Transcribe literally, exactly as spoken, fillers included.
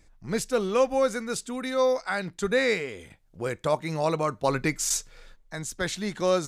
Mister Lobo is in the studio, and today we're talking all about politics, and especially because